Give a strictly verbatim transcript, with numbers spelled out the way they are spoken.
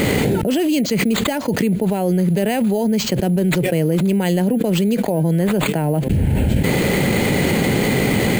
Уже в інших місцях, окрім повалених дерев, вогнища та бензопили. Знімальна група вже нікого не застала.